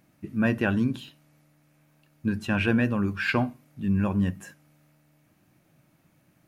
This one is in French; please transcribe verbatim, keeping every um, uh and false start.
Maeterlinck ne tient jamais dans le champ d'une lorgnette.